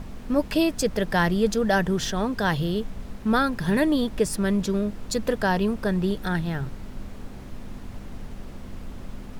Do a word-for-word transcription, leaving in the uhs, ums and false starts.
मूंखे चित्रकारीअ जो ॾाढो शौक़ु आहे, मां घणनि ई क़िस्मनि जूं चित्रकारियूं कंदी आहियां।